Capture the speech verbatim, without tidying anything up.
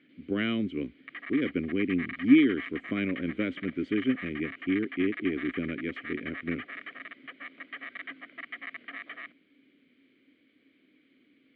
Brownsville. We have been waiting years for final investment decision, and yet here it is. We found out yesterday afternoon.